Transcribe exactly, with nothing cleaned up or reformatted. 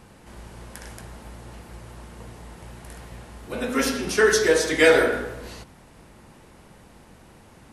When the Christian church gets together